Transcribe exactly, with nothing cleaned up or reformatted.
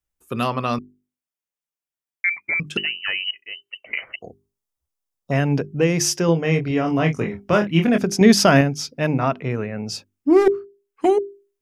phenomenon. And they still may be unlikely, but even if it's new science and not aliens. Woo!